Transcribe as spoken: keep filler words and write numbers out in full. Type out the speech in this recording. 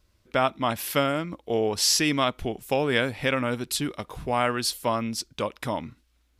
about my firm or see my portfolio, head on over to acquirers funds dot com.